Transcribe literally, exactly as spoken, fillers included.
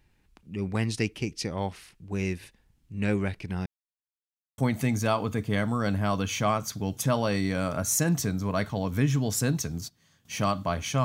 Wednesday kicked it off with no recognized. Point things out with the camera and how the shots will tell a, uh, a sentence, what I call a visual sentence, shot by shot.